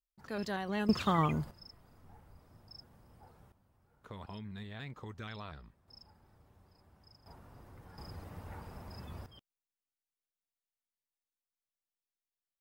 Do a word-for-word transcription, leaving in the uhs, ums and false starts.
Ko Dilam Kong. Ko Hom Nyang Ko Dilam.